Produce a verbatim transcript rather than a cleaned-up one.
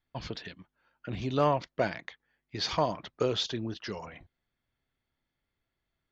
offered him, and he laughed back, his heart bursting with joy.